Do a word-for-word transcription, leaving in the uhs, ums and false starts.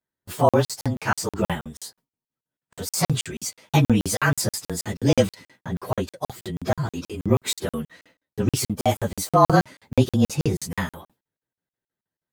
forest and castle grounds. For centuries, Henry's ancestors had lived and quite often died in Rookstone, the recent death of his father making it his now.